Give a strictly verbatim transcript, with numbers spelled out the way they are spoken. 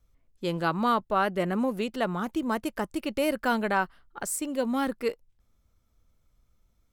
எங்க அம்மா அப்பா தினமும் வீட்ல மாத்தி மாத்தி கத்திக்கிட்டே இருக்காங்கடா, அசிங்கமா இருக்கு.